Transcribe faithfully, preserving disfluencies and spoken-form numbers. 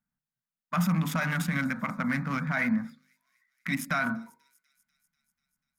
Pasan dos años en el departamento de Haines, Cristal.